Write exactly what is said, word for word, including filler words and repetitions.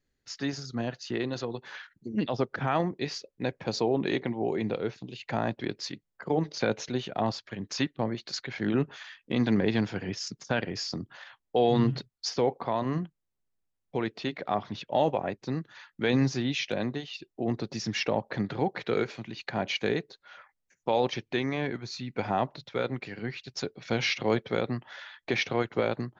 dieses März, jenes, oder? Also kaum ist eine Person irgendwo in der Öffentlichkeit, wird sie grundsätzlich aus Prinzip, habe ich das Gefühl, in den Medien verrissen, zerrissen. Und mhm. so kann Politik auch nicht arbeiten, wenn sie ständig unter diesem starken Druck der Öffentlichkeit steht, falsche Dinge über sie behauptet werden, Gerüchte verstreut werden, gestreut werden